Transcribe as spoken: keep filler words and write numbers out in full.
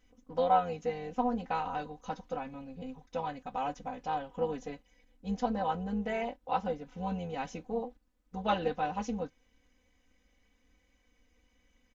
너랑 이제 성훈이가 알고 가족들 알면은 괜히 걱정하니까 말하지 말자. 그러고 이제 인천에 왔는데 와서 이제 부모님이 아시고 노발레발 하신 거지.